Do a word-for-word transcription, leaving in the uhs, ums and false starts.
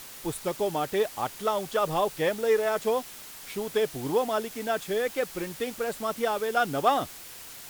પુસ્તકો માટે આટલા ઊંચા ભાવ કેમ લઈ રહ્યા છો? શું તે પૂર્વ માલિકીનાં છે કે પ્રિન્ટિંગ પ્રેસમાંથી આવેલા નવાં?